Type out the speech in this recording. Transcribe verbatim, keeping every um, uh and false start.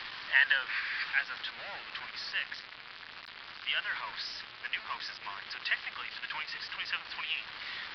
And of, as of tomorrow, the twenty-sixth, the other house, the new house is mine. So technically for the twenty-sixth, twenty-seventh, twenty-eighth,